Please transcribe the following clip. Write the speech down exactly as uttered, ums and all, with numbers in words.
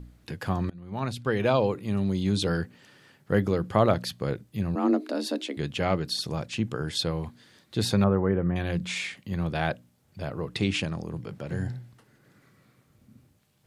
to come. And we want to spray it out, you know, and we use our regular products. But, you know, Roundup does such a good job, it's a lot cheaper. So just another way to manage, you know, that that rotation a little bit better.